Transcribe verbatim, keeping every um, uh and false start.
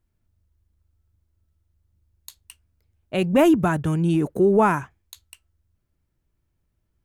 Ẹ̀gbẹ́ Ìbàdàn ni Èkó wà.